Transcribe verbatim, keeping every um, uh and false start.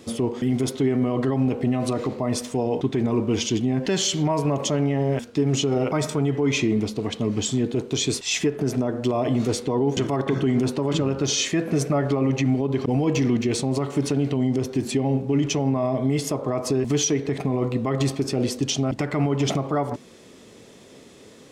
Inwestujemy ogromne pieniądze jako państwo tutaj na Lubelszczyźnie. Też ma znaczenie w tym, że państwo nie boi się inwestować na Lubelszczyźnie. To też jest świetny znak dla inwestorów, że warto tu inwestować, ale też świetny znak dla ludzi młodych, bo młodzi ludzie są zachwyceni tą inwestycją, bo liczą na miejsca pracy wyższej technologii, bardziej specjalistyczne i taka młodzież naprawdę